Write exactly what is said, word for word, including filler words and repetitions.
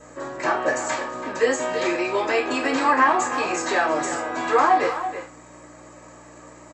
Compass. This beauty will make even your house keys jealous. Drive it.